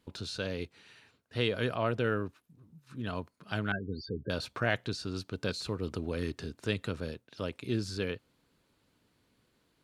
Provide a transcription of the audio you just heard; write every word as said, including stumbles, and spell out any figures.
to say, hey, are, are there, you know, I'm not going to say best practices, but that's sort of the way to think of it. Like, is there